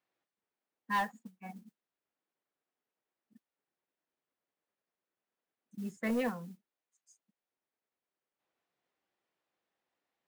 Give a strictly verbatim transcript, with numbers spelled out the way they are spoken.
Así es. Sí, señor.